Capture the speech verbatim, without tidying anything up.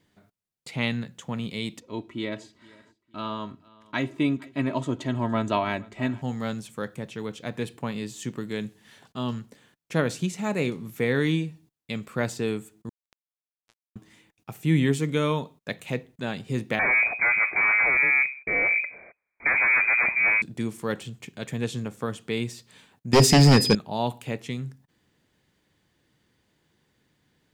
ten, twenty-eight O P S. Um, I think, and also ten home runs. I'll add ten home runs for a catcher, which at this point is super good. Um, Travis, he's had a very impressive. A few years ago, the catch, uh, his bat due for a, tr- a transition to first base. This season, it's been all catching.